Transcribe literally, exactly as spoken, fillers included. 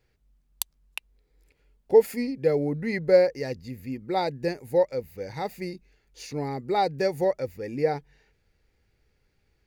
Kofi ɖe wòɖoe be yeadzi vi blaade-vɔ-eve hafi srɔ̃a blaade-vɔ-evelia.